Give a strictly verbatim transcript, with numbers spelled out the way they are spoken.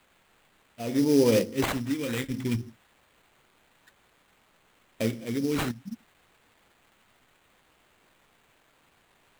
اجيبه اس دي ولا ام كيو؟ اجيبه اس دي.